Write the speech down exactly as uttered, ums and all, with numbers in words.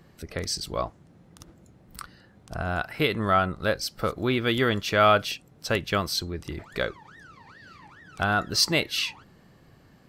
the case as well. Uh, hit and run. Let's put Weaver, you're in charge. Take Johnson with you. Go. Uh, the Snitch.